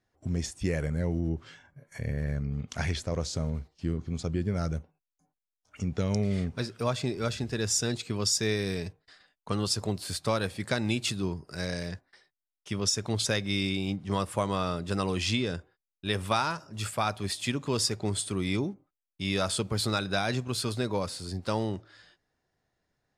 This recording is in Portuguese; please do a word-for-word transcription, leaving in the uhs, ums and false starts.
o mestiere, né? O, é, a restauração, que eu, que eu não sabia de nada. Então... Mas eu acho, eu acho interessante que você, quando você conta sua história, fica nítido é, que você consegue, de uma forma de analogia, levar, de fato, o estilo que você construiu e a sua personalidade para os seus negócios. Então,